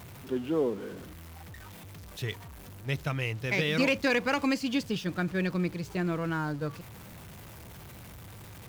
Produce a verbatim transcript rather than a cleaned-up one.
peggiore. Sì, nettamente, è eh, vero. Direttore, però come si gestisce un campione come Cristiano Ronaldo? Che...